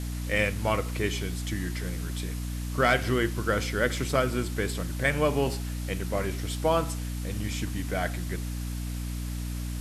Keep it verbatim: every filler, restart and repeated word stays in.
and modifications to your training routine. Gradually progress your exercises based on your pain levels and your body's response, and you should be back in good